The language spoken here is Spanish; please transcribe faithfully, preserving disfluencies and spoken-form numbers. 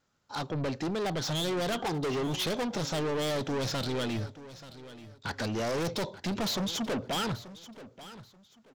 a convertirme en la persona que yo era cuando yo luché contra Sabio Vega y tuve esa rivalidad. Hasta el día de hoy estos tipos son super panas.